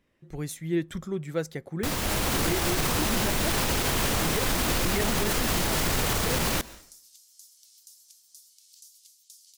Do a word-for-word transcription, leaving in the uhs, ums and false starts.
pour essuyer toute l'eau du vase qui a coulé. Et, et, et, et, et, et,